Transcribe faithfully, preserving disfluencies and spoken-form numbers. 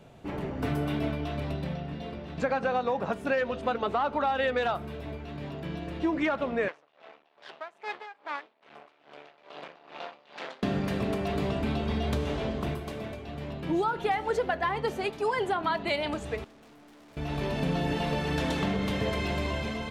जगह जगह लोग हंस रहे, मुझ पर मजाक उड़ा रहे हैं मेरा। क्यों किया तुमने? बस कर दे अफनान। हुआ क्या है मुझे बताएं तो सही, क्यों इल्जामात दे रहे हैं मुझ पे?